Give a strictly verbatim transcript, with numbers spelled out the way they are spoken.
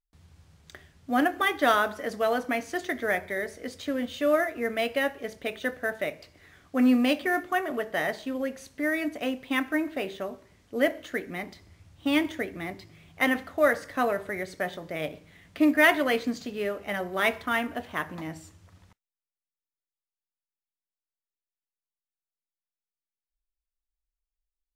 One of my jobs, as well as my sister directors, is to ensure your makeup is picture perfect. When you make your appointment with us, you will experience a pampering facial, lip treatment, hand treatment, and of course, color for your special day. Congratulations to you and a lifetime of happiness.